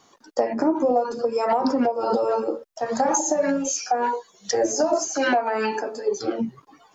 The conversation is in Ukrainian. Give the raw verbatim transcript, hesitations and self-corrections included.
Така була твоя мати молодою, така сирійська, ти зовсім маленька тоді.